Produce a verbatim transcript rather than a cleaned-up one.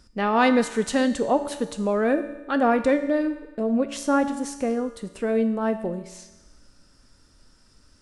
Now I must return to Oxford tomorrow, and I don't know on which side of the scale to throw in my voice.